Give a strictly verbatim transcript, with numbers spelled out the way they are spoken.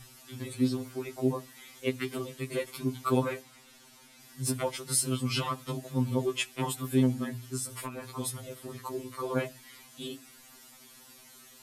Des maisons pour les cours, et puis dans les pequetes que nous correct. Започва да се разрушават толкова много, че просто в един момент да захвърлят космения фурикул отгоре и